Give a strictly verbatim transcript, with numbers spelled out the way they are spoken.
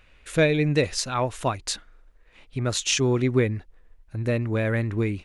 Failing this, our fight, he must surely win, and then where end we?